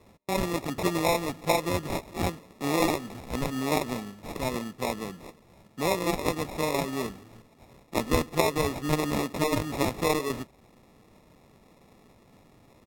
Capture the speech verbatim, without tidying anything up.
And we'll continue on with Proverbs eleven and then eleven, starting Proverbs. More than I ever thought I would. I've read Proverbs many, many times. I thought it was